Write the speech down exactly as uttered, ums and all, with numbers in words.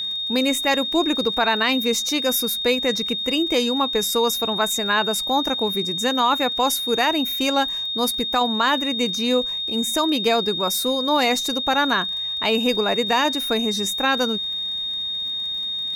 O Ministério Público do Paraná investiga a suspeita de que trinta e uma pessoas foram vacinadas contra a covid dezenove após furarem fila no Hospital Madre de Dio, em São Miguel do Iguaçu, no oeste do Paraná. A irregularidade foi registrada no